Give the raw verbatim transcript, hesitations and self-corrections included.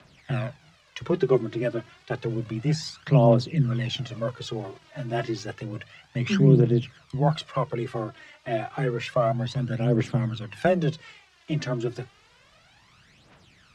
uh, to put the government together, that there would be this clause in relation to Mercosur, and that is that they would make sure mm-hmm. that it works properly for uh, Irish farmers and that Irish farmers are defended in terms of the